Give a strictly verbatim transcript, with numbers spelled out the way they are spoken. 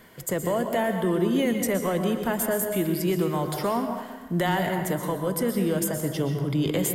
ارتباط در دوره انتقالی پس از پیروزی دونالد ترامپ در انتخابات ریاست جمهوری